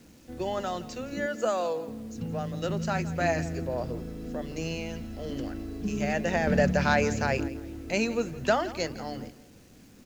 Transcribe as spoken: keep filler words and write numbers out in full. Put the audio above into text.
Going on two years old from a little Tykes basketball hoop. From then on, he had to have it at the highest height, and he was dunking on it.